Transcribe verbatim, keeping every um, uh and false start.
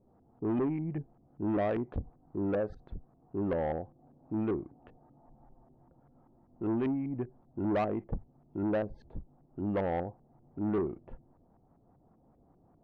lead, light, lest, law, loot. Lead, light, lest, law, loot.